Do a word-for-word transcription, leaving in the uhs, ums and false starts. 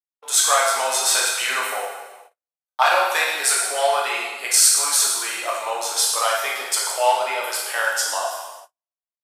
describes Moses as beautiful. I don't think is a quality exclusively of Moses, but I think it's a quality of his parents' love.